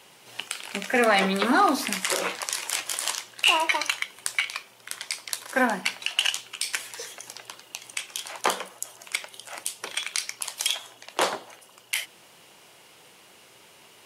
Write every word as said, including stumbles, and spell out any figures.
Открывай Мини Мауса. Открывай.